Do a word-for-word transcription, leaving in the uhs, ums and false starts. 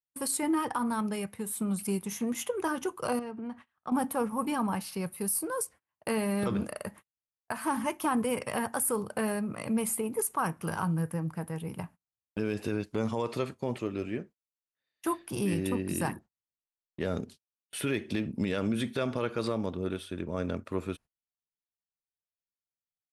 Profesyonel anlamda yapıyorsunuz diye düşünmüştüm. Daha çok e, amatör, hobi amaçlı yapıyorsunuz. E, Tabii. Kendi e, asıl e, mesleğiniz farklı anladığım kadarıyla. Evet evet, ben hava trafik kontrolörüyüm. Çok iyi, çok güzel. Ee, yani sürekli, yani müzikten para kazanmadım, öyle söyleyeyim, aynen profesyonel.